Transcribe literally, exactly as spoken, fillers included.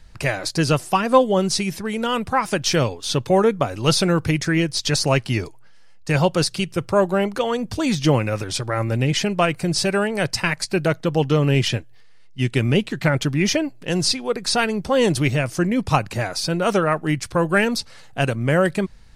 Cast is a five oh one c three nonprofit show supported by listener patriots just like you. To help us keep the program going, please join others around the nation by considering a tax-deductible donation. You can make your contribution and see what exciting plans we have for new podcasts and other outreach programs at American